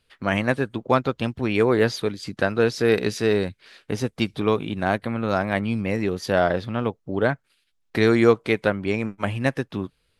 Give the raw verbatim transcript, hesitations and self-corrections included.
Imagínate tú cuánto tiempo llevo ya solicitando ese, ese, ese título y nada que me lo dan año y medio. O sea, es una locura. Creo yo que también, imagínate tú.